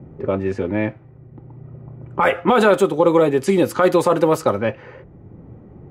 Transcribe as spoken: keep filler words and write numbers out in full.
って感じですよね。はい。まあじゃあちょっとこれぐらいで次のやつ回答されてますからね。